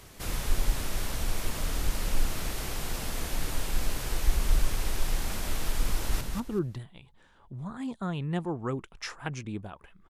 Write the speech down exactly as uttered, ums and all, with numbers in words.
Other day, why I never wrote a tragedy about him.